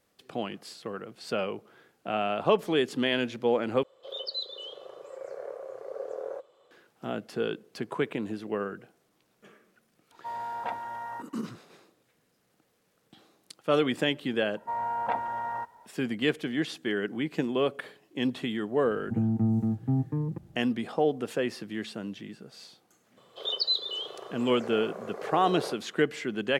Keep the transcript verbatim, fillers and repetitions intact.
points, sort of. So uh, hopefully it's manageable, and hope uh, to to quicken His word. Father, we thank you that through the gift of your Spirit, we can look into your word and behold the face of your Son, Jesus. And Lord, the, the promise of Scripture, the declaration